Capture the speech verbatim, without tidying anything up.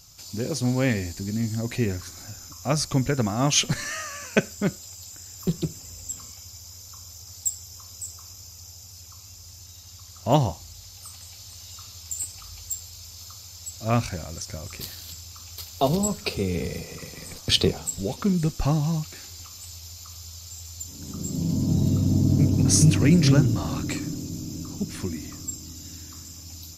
There's no way. Okay. Alles komplett am Arsch. Aha. Ach ja, alles klar, okay. Okay. Verstehe. Walk in the park. A strange landmark. Hopefully.